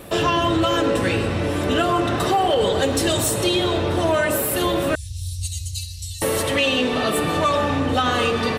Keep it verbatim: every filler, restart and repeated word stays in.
Haul laundry, load coal until steel pours silver stream of chrome-lined